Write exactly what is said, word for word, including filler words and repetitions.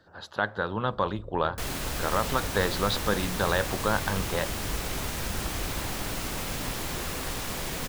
Es tracta d'una pel·lícula que reflecteix l'esperit de l'època en què